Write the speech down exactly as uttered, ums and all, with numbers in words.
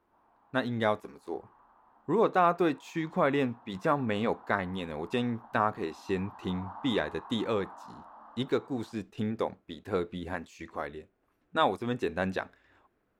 那应该要怎么做？如果大家对区块链比较没有概念的，我建议大家可以先听币癌的第二集，一个故事听懂比特币和区块链。那我这边简单讲，